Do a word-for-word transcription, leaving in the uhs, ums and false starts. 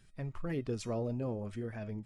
And pray does Rolla know of your having